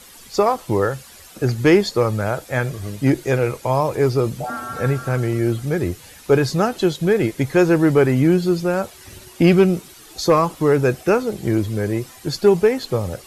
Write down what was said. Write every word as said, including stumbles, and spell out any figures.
software is based on that, and mm-hmm. you, and it all is a anytime you use MIDI. But it's not just MIDI. Because everybody uses that, even software that doesn't use MIDI is still based on it.